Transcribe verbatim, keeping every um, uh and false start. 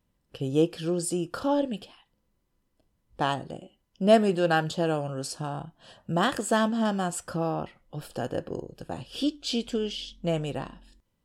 که یک روزی کار میکرد. بله، نمیدونم چرا اون روزها مغزم هم از کار افتاده بود و هیچی توش نمیرفت.